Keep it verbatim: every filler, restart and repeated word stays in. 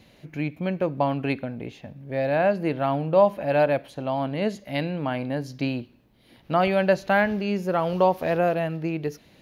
treatment of boundary condition, whereas the round off error epsilon is n minus d. Now you understand these round off error and the